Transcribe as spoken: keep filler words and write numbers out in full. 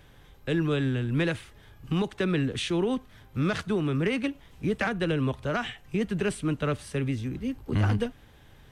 الملف مكتمل الشروط، مخدوم مريقل، يتعدل المقترح، يتدرس من طرف السيرفيس جوريديك وتعدى.